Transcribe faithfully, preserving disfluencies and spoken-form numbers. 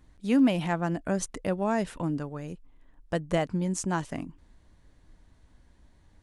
You may have unearthed a wife on the way, but that means nothing.